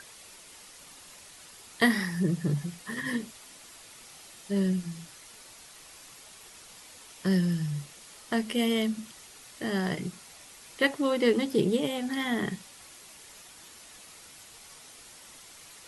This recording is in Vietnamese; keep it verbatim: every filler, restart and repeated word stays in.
Ừ. Ừ. Ok em. Rồi, rất vui được nói chuyện với em ha.